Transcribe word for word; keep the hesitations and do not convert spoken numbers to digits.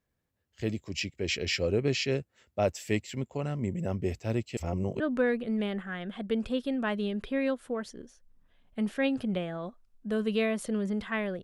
خیلی کوچیک بهش اشاره بشه. بعد فکر میکنم میبینم بهتره که ممنوع Heidelberg and Mannheim had been taken by the imperial forces, and Frankendale, though the garrison was entirely